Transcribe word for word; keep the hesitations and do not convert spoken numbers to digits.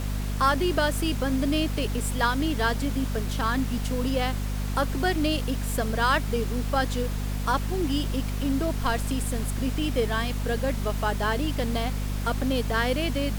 आदिबासी बंधनें ते इस्लामी राज्य दी पन्छान गी छोड़ियै, अकबर ने इक सम्राट दे रूपा च आपूं गी इक इंडो फारसी संस्कृति दे राहें प्रगट वफादारी कन्नै अपने दायरे दे